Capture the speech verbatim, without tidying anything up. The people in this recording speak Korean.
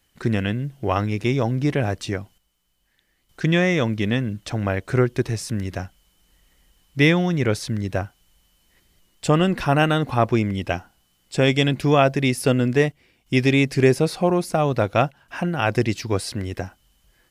그녀는 왕에게 연기를 하지요. 그녀의 연기는 정말 그럴듯했습니다. 내용은 이렇습니다. 저는 가난한 과부입니다. 저에게는 두 아들이 있었는데 이들이 들에서 서로 싸우다가 한 아들이 죽었습니다.